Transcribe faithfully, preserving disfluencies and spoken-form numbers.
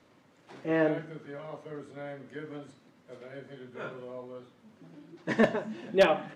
And the fact that the author's name, Gibbons, has anything to do with all this? Now,